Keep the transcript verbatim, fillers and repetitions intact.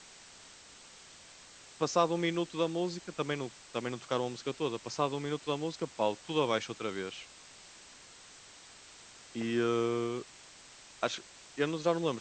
Passado um minuto da música, também não, também não tocaram a música toda. Passado um minuto da música, pau, tudo abaixo outra vez. E uh, acho, eu não, já não me lembro